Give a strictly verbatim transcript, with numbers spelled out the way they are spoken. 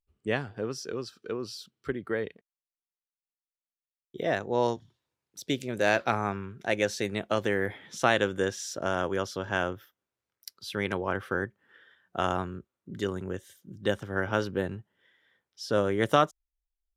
Yeah, it was it was it was pretty great. Yeah, well, speaking of that, um, I guess in the other side of this, uh, we also have Serena Waterford, um, dealing with the death of her husband. So your thoughts